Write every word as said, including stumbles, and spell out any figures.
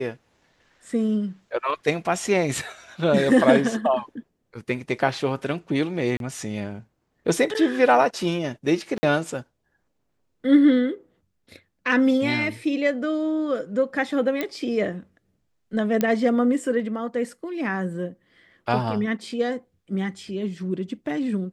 Sim. Eu não tenho paciência pra isso não. Eu tenho que ter cachorro tranquilo mesmo, assim. é. Eu sempre tive vira-latinha, desde criança. Uhum. A minha é É. filha do, do cachorro da minha tia. Na verdade, é uma mistura de Maltês com Lhasa. Porque Aham. minha tia, minha tia jura de pé junto